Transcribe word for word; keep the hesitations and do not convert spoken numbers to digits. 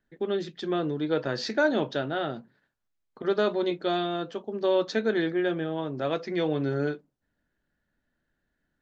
읽고는 싶지만 우리가 다 시간이 없잖아. 그러다 보니까 조금 더 책을 읽으려면 나 같은 경우는